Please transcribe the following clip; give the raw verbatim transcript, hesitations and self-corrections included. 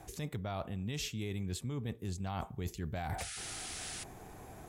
think about initiating this movement is not with your back.